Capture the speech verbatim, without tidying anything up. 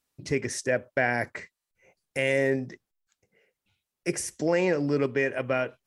take a step back and explain a little bit about